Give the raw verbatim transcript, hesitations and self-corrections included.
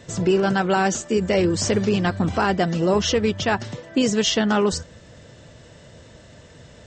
bila na vlasti, da je u Srbiji nakon pada Miloševića izvršena lustracija